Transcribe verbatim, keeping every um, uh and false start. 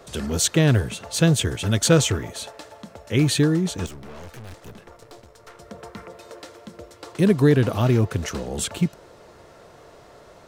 And with scanners, sensors, and accessories, A-Series is well connected. Integrated audio controls keep